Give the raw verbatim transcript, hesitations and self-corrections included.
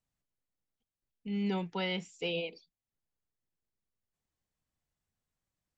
No puede ser.